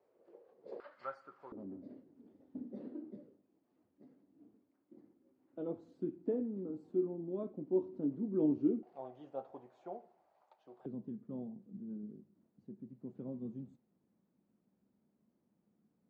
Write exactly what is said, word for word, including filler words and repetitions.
Vaste programme. Alors ce thème, selon moi, comporte un double enjeu. En guise d'introduction, je vais vous présenter le plan de cette petite conférence dans une